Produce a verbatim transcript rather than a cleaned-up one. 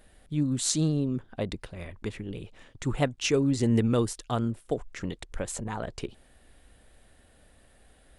You seem, I declared bitterly, to have chosen the most unfortunate personality.